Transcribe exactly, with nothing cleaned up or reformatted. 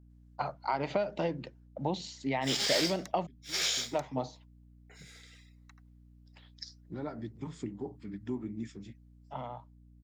ع- عارفها. طيب بص، يعني تقريبا افضل بلد في مصر. لا لا، بتدوب في البق، بتدوب النيفه دي. اه